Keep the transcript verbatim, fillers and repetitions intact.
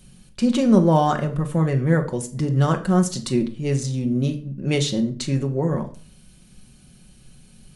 Teaching the law and performing miracles did not constitute his unique mission to the world.